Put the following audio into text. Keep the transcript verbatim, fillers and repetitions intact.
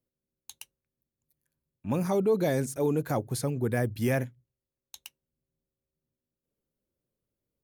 Mun hau dogayen tsaunuka kusan guda biyar.